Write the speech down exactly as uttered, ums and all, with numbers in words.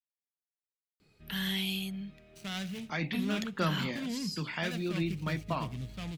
Ein. I did not come here to have you read my palm.